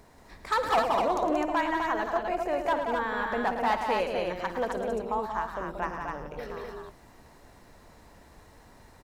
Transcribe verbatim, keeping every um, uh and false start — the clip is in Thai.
ข้ามเขาสองลูกตรงนี้ไปนะคะแล้วก็ไปซื้อกลับมาเป็นแบบแฟร์เทรดเลยนะคะที่เราจะไม่มีพ่อค้าคนกลางเลยค่ะ